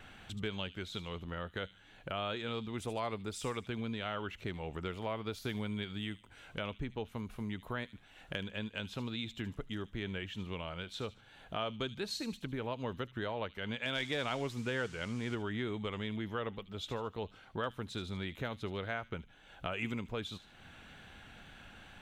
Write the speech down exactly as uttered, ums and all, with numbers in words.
It's been like this in North America. Uh, you know, there was a lot of this sort of thing when the Irish came over. There's a lot of this thing when the, the you know, people from, from Ukraine and, and, and some of the Eastern European nations went on it. So, uh, but this seems to be a lot more vitriolic. And, and again, I wasn't there then, neither were you. But I mean, we've read about the historical references and the accounts of what happened, uh, even in places